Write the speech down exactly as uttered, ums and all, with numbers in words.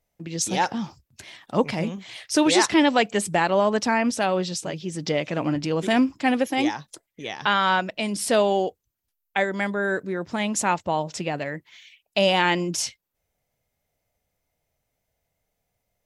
Be just like, yep. oh, okay. Mm-hmm. So it was yeah. just kind of like this battle all the time. So I was just like, he's a dick. I don't want to deal with him kind of a thing. Yeah. Yeah. Um, and so I remember we were playing softball together, and